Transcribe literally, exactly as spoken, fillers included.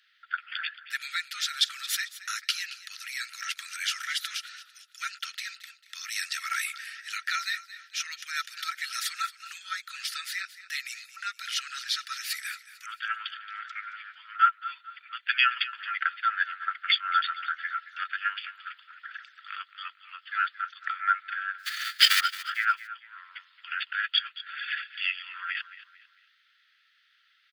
De momento se desconoce a quién podrían corresponder esos restos o cuánto tiempo podrían llevar ahí. El alcalde solo puede apuntar que en la zona no hay constancia de ninguna persona desaparecida. No tenemos ningún dato, no teníamos comunicación de ninguna persona desaparecida, no teníamos ninguna comunicación. La, la población está totalmente sobrecogida por, por este hecho y horrorizada.